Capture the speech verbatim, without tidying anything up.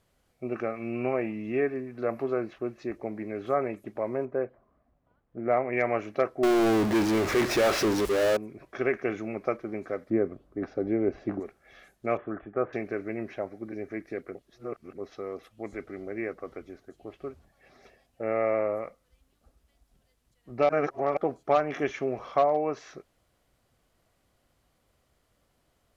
Pentru că noi ieri le-am pus la dispoziție combinezoane, echipamente, i-am ajutat cu dezinfecția astăzi, cred că jumătate din cartier, exagerez sigur. Ne-au solicitat să intervenim și am făcut dezinfecția pe pistă, o să suporte primăria toate aceste costuri. Uh, dar a recomandat o panică și un haos